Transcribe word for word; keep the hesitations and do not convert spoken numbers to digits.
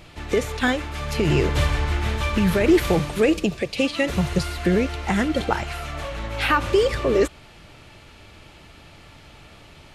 this time to you. Be ready for great impartation of the Spirit and life. Happy holistic